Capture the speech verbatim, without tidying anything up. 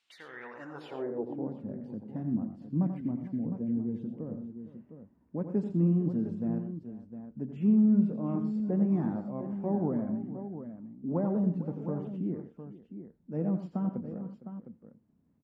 material in the cerebral cortex at ten months, much, much more than there is at birth. What this means is that the genes are spinning out, are programming well into the first year. They don't stop at birth.